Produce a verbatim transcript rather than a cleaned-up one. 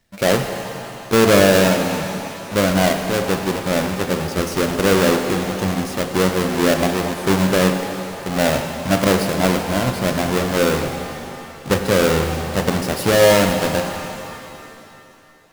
Okay. Pero, bueno, nada, creo que tiene mucho potencial siempre y hay muchas iniciativas de un día más bien un fintech como no tradicionales, ¿no? O sea, más bien de, de, este, de tokenización, de